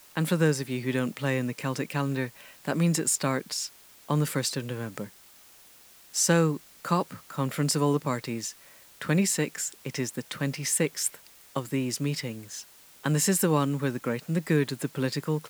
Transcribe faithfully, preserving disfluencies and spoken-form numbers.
And for those of you who don't play in the Celtic calendar, that means it starts on the first of November. So, COP, Conference of All the Parties, twenty-six, it is the twenty-sixth of these meetings. And this is the one where the great and the good of the political